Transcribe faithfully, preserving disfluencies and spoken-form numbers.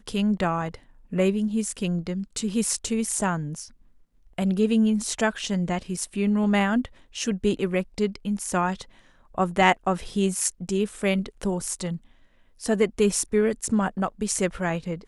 king died, leaving his kingdom to his two sons, and giving instruction that his funeral mound should be erected in sight of that of his dear friend Thorsten, so that their spirits might not be separated